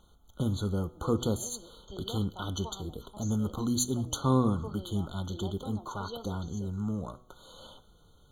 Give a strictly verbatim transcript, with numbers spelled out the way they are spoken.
And so the protests became agitated, and then the police in turn became agitated and cracked down even more.